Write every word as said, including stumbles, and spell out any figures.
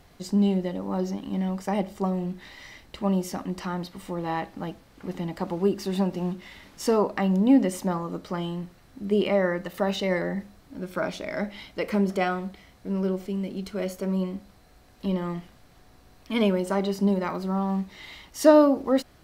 just knew that it wasn't, you know, because I had flown twenty something times before that, like within a couple weeks or something. So I knew the smell of a plane, the air, the fresh air, the fresh air that comes down from the little thing that you twist. I mean, you know, anyways, I just knew that was wrong. So we're